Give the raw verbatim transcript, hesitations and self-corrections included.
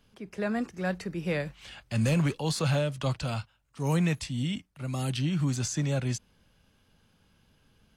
Thank you, Clement. Glad to be here. And then we also have Doctor Royneti Remaji, who is a senior researcher